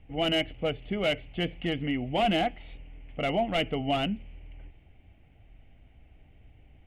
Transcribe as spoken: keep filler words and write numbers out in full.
one x plus two x just gives me one x, but I won't write the one.